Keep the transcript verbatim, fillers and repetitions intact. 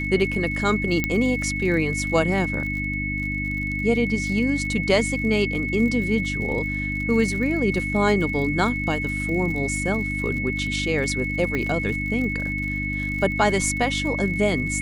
that it can accompany any experience whatever. Yet it is used to designate an individual who is really definable not by the formal selfhood which he shares with every other thinker, but by the special events